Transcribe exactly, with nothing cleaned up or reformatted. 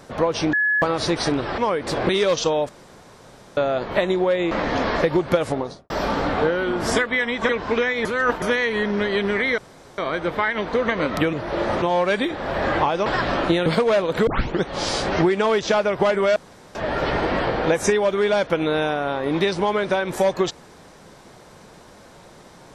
Approaching the final six in no, it's Rio, so uh, anyway, a good performance. Uh, Serbia needs to play Thursday in, in Rio at the final tournament. You know already? I don't. You know, well, we know each other quite well. Let's see what will happen. Uh, in this moment, I'm focused.